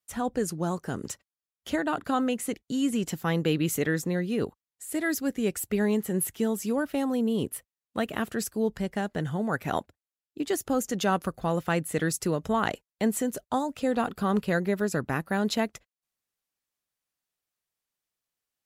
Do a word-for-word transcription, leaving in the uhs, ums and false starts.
help is welcomed. Care dot com makes it easy to find babysitters near you. Sitters with the experience and skills your family needs, like after-school pickup and homework help. You just post a job for qualified sitters to apply. And since all Care dot com caregivers are background checked,